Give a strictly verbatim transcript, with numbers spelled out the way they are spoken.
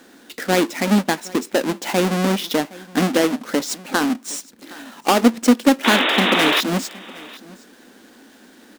create hanging baskets that retain moisture and don't crisp plants. Are there particular plant combinations